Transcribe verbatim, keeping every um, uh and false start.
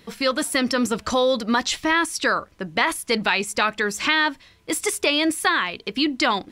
Feel the symptoms of cold much faster. The best advice doctors have is to stay inside if you don't